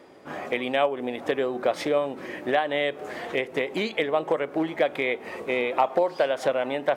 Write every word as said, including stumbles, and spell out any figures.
El INAU, el Ministerio de Educación, la ANEP este, y el Banco República, que eh, aporta las herramientas